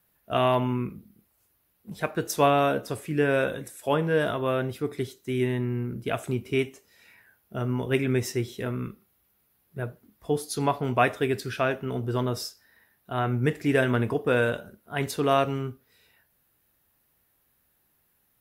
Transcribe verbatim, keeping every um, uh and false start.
Ähm, ich habe zwar, zwar viele Freunde, aber nicht wirklich den, die Affinität, ähm, regelmäßig ähm, ja, Posts zu machen, Beiträge zu schalten und besonders ähm, Mitglieder in meine Gruppe einzuladen.